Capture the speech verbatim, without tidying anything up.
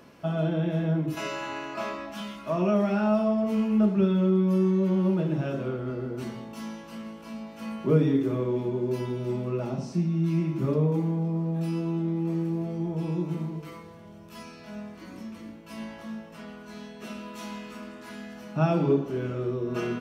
I'm all around the blooming heather. Will you go, lassie, go? I will build